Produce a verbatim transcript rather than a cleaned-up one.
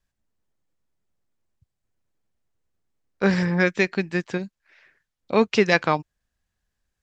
T'écoutes de tout. Ok, d'accord.